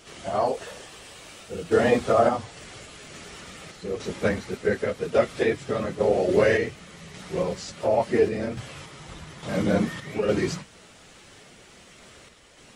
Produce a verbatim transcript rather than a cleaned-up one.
out the drain tile. So some things to pick up. The duct tape's going to go away. We'll caulk it in, and then where these